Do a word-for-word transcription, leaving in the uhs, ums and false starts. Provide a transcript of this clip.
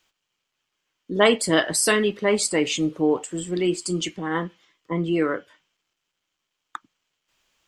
Later, a Sony PlayStation port was released in Japan and Europe.